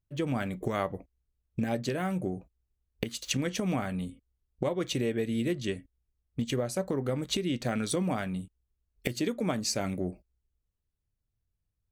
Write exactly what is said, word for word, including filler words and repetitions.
omwani gwabo nagira ngu ekiti kimwe ky'omwani wabo kireeberiire gye nikibaasa kurugamu kiri itaano z'omwani ekiri kumanyisa ngu